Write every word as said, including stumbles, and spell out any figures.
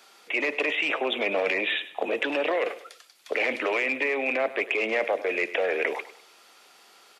tiene tres hijos menores, comete un error. Por ejemplo, vende una pequeña papeleta de droga.